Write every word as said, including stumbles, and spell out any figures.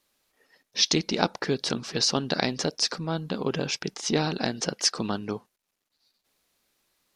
Steht die Abkürzung für Sondereinsatzkommando oder Spezialeinsatzkommando?